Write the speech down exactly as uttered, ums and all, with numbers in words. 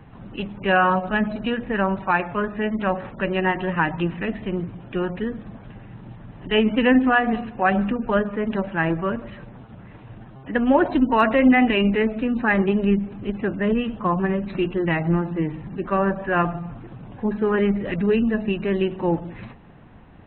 It uh, constitutes around five percent of congenital heart defects in total. The incidence wise is zero point two percent of live births. The most important and the interesting finding is it's a very common as fetal diagnosis, because uh, whosoever is doing the fetal echo